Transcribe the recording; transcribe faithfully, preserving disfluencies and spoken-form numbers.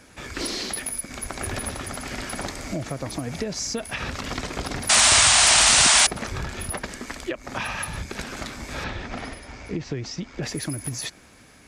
On fait attention à la vitesse. Yep. Et ça ici, la section la plus difficile.